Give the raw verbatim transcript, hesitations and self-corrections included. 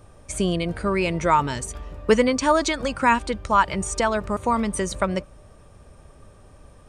seen in Korean dramas, with an intelligently crafted plot and stellar performances from the